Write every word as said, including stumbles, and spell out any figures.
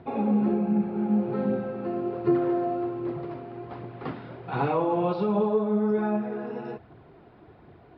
I was alright.